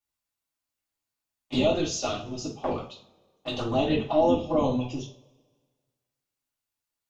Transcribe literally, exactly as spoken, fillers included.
The other son was a poet, and delighted all of Rome with his